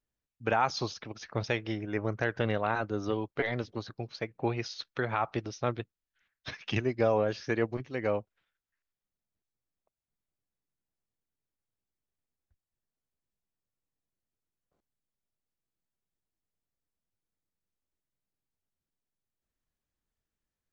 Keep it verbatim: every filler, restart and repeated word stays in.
braços que você consegue levantar toneladas ou pernas que você consegue correr super rápido, sabe? Que legal, eu acho que seria muito legal.